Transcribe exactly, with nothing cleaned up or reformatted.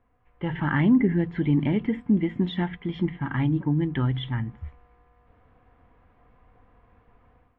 Der Verein gehört zu den ältesten wissenschaftlichen Vereinigungen Deutschlands.